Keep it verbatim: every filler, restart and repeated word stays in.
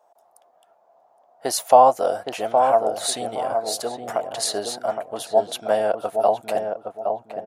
His father, Jim Harrell Senior, still practices and was once mayor of Elkin.